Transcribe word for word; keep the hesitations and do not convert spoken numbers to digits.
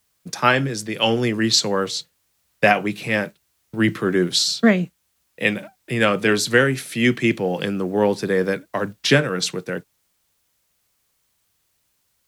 Time is the only resource that we can't reproduce. Right. And, you know, there's very few people in the world today that are generous with their